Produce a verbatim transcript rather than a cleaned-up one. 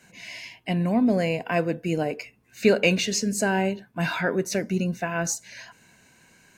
And normally I would be like, feel anxious inside. My heart would start beating fast.